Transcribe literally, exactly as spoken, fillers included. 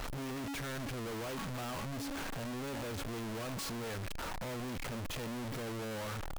we return to the White Mountains and live as we once lived, or we continue the war.